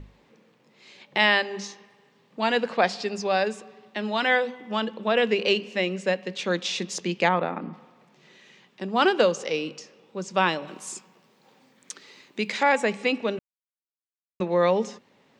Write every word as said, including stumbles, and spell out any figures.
And one of the questions was, and what are, one, what are the eight things that the church should speak out on? And one of those eight was violence. Because I think when the world,